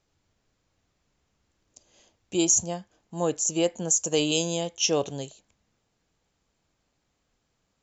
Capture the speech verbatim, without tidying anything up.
песня мой цвет настроения черный